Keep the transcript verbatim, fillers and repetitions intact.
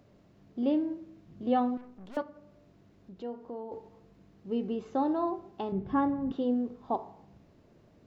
Lim Leong Geok Djoko Wibisono and Tan Kheam Hock